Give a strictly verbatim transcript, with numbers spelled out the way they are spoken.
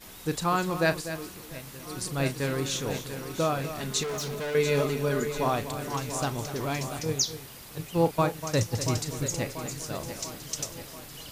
The time of absolute dependence was made very short, though, and children very early were required to find some of their own food, and taught by necessity to protect themselves.